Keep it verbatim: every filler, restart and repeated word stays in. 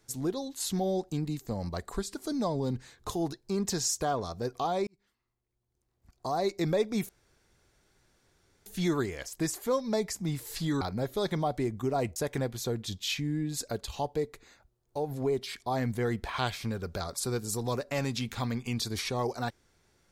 little small indie film by Christopher Nolan called Interstellar that I, I, it made me furious. This film makes me furious, and I feel like it might be a good idea, second episode, to choose a topic of which I am very passionate about, so that there's a lot of energy coming into the show, and I